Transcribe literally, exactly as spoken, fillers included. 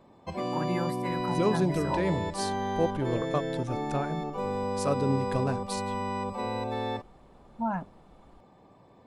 ご利用している感じなんですよ。Those entertainments, popular up to that time, suddenly collapsed. はい。